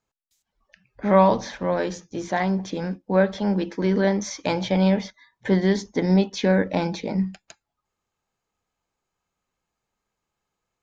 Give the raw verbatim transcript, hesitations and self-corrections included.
Rolls-Royce design team, working with Leyland's engineers, produced the Meteor engine.